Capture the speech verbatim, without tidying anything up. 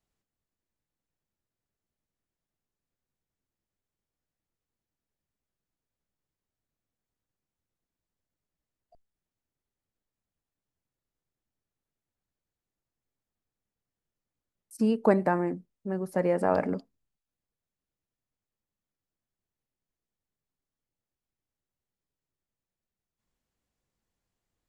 Sí, cuéntame, me gustaría saberlo.